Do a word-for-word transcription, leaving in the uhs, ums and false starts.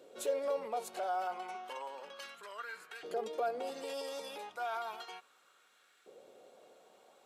Yo no más canto flores de campanilita.